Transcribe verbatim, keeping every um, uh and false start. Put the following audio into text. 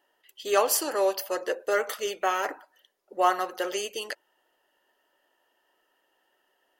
He also wrote for the "Berkeley Barb", one of the leading